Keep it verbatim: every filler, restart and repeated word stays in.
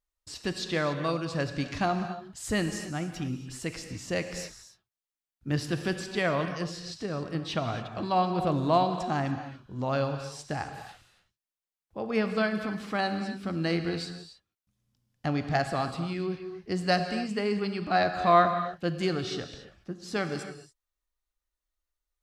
Fitzgerald Motors has become since nineteen sixty-six. Mister Fitzgerald is still in charge, along with a long-time loyal staff. What we have learned from friends, from neighbors, and we pass on to you, is that these days when you buy a car, the dealership, the service,